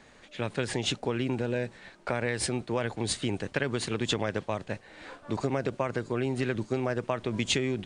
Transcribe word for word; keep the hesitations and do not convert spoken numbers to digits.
Și la fel sunt și colindele care sunt oarecum sfinte. Trebuie să le ducem mai departe. Ducând mai departe colinzile, ducând mai departe obiceiul,